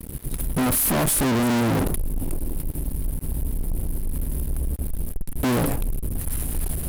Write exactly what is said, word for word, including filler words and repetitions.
And faster than you. Yeah.